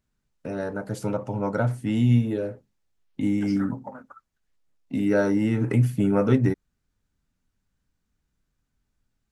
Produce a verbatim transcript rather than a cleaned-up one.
é, na questão da pornografia e, e aí, enfim, uma doideira.